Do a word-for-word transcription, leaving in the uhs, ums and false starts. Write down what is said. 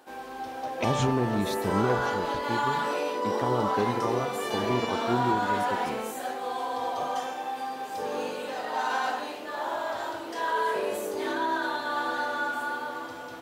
És una llista no exhaustiva i cal entendre-la com un recull orientatiu.